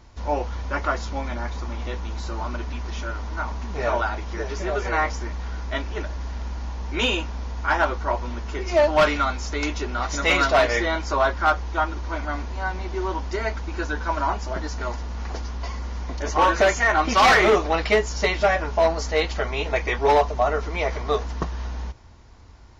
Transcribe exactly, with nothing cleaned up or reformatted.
oh, that guy swung and accidentally hit me, so I'm going to beat the shit out of him. No, get the yeah. hell out of here. Just, it was an accident. And, you know, me, I have a problem with kids yeah. flooding on stage and knocking stage over my stand, so I've got, gotten to the point where I'm, yeah, maybe a little dick because they're coming on, so I just go as hard well, as I can. I'm sorry. Can't move. When a kid's stage dive and fall on the stage, for me, like they roll off the monitor, for me, I can move.